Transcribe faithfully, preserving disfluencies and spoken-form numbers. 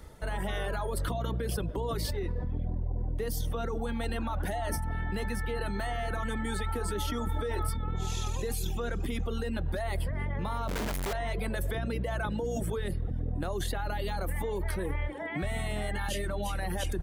I had, I was caught up in some bullshit. This for the women in my past. Niggas getting mad on the music cause the shoe fits. This is for the people in the back. Mob and the flag and the family that I move with. No shot, I got a full clip. Man, I didn't wanna have to